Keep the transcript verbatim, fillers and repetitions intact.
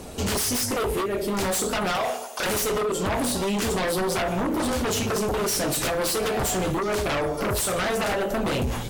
e de se inscrever aqui no nosso canal para receber os novos vídeos. Nós vamos dar muitas outras dicas interessantes para você que é consumidor, para profissionais da área também.